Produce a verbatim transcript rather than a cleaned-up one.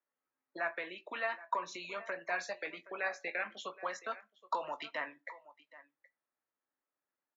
La película consiguió enfrentarse a películas de gran presupuesto como Titanic.